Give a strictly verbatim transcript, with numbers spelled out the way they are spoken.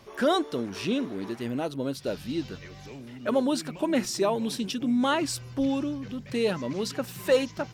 cantam o jingle em determinados momentos da vida, é uma música comercial no sentido mais puro do termo, a música feita